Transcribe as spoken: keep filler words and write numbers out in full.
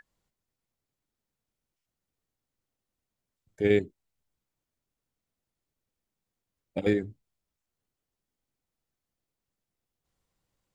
اوكي. ايوه.